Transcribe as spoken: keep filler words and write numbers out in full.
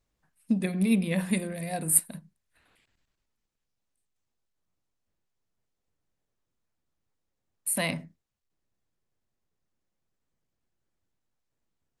De un niño y de una garza. Sí.